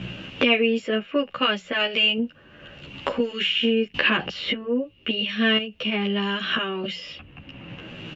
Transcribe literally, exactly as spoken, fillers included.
There is a food court selling Kushikatsu behind Kayla's house.